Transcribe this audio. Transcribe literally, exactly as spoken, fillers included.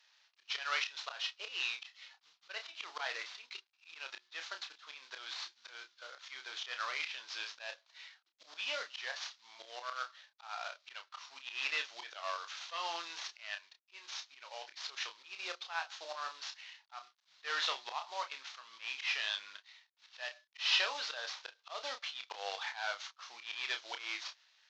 generation slash age. But I think you're right. I think, you know, the difference between those, the, a few of those generations is that we are just more, uh, you know, creative with our phones and, in, you know, all these social media platforms. Um, there's a lot more information that shows us that other people have creative ways